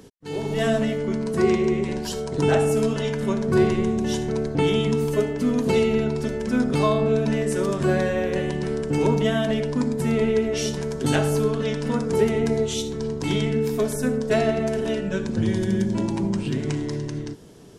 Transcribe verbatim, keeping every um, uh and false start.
Pour bien écouter la souris trotter, il faut ouvrir toutes grandes les oreilles. Pour bien écouter la souris trotter, il faut se taire et ne plus bouger.